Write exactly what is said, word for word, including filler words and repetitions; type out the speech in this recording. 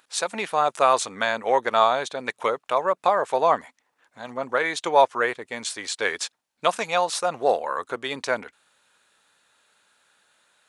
seventy-five thousand men organized and equipped are a powerful army, and when raised to operate against these states, nothing else than war could be intended.